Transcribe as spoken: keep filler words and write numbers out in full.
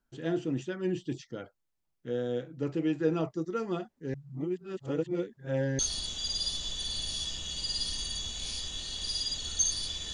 En son işlem en üste çıkar. E, database en alttadır ama e, tarafı e,